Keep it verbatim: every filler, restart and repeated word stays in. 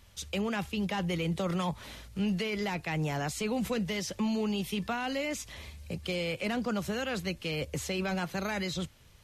en una finca del entorno de La Cañada. Según fuentes municipales eh, que eran conocedoras de que se iban a cerrar esos